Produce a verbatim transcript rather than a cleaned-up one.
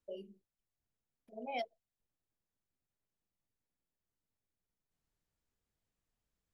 É mesmo.